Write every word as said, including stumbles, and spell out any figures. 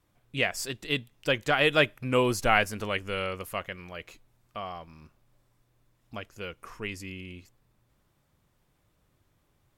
Yes, it it like it like nose dives into like the the fucking like um like the crazy